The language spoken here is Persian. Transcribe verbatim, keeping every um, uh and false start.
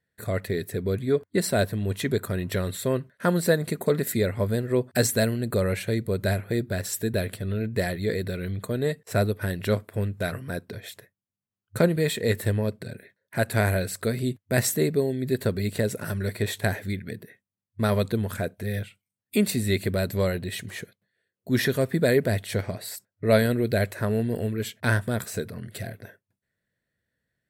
کارت اعتباری و یه ساعت مچی به کانی جانسون، همون زنی که کل فیرهاون رو از درون گاراژهایی با درهای بسته در کنار دریا اداره میکنه، صد و پنجاه پوند درآمد داشته. کانی بهش اعتماد داره. حتی هر از گاهی بسته‌ای به اون میده تا به یکی از املاکش تحویل بده. مواد مخدر، این چیزیه که بعد واردش میشد. گوشی قاپی برای بچه هاست. رایان رو در تمام عمرش احمق صدا میکردن.